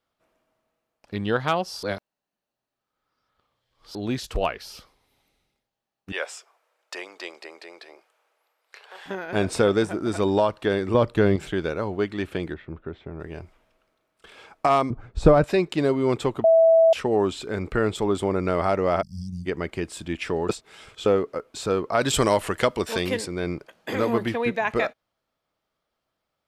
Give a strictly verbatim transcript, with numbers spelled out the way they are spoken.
In your house? At least twice. Yes. Ding, ding, ding, ding, ding. And so there's there's a lot going lot going through that. Oh, wiggly fingers from Chris Turner again. Um, so I think, you know, we want to talk about chores, and parents always want to know, how do I get my kids to do chores? So uh, so I just want to offer a couple of well, things, can, and then that would be. Can we back but, up?